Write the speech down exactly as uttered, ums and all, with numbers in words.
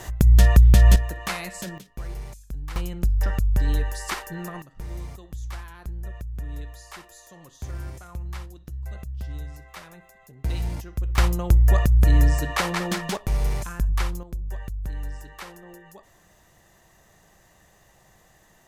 Hit the gas and the brake, and then the truck dips. Sitting on the hood, ghost riding the whip. Sip so much syrup, I don't know what the clutch is. If I ain't fucking danger, but don't know what is. I don't know what. I don't know what is. I don't know what.